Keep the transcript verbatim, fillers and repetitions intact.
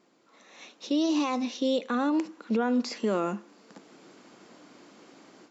He had his arm round her.